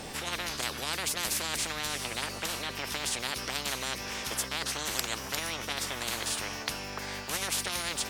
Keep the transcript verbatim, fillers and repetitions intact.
Feeling that water's not sloshing around, you're not beating up your fish, you're not banging them up. It's absolutely the very best in the industry. Winter storage